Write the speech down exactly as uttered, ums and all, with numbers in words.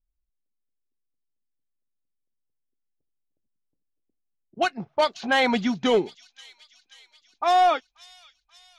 What in fuck's name are you doing? Oh!